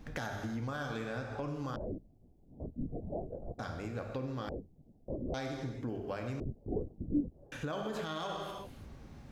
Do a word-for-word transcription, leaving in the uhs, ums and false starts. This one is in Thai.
อากาศดีมากเลยนะต้นไม้ต่างนี้แบบต้นไม้ใบที่คุณปลูกไว้นี่แล้วเมื่อเช้า